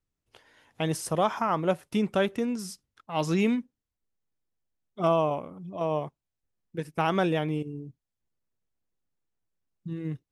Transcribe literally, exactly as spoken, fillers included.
يعني الصراحة عملها في تين تايتنز عظيم. اه اه. بتتعمل يعني. مم.